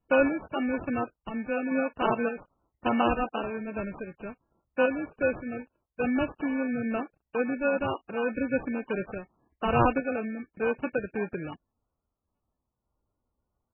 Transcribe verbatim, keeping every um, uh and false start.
Police commissioner Antonio Carlos Kamara പറയുന്നതനുസരിച്ച് police സ്റ്റേഷനിൽ M S ടിയിൽ നിന്ന് ഒലിവേറ റോഡ്രിഗസിനെ കുറിച്ച് പരാതികളൊന്നും രേഖപ്പെടുത്തിയിട്ടില്ല.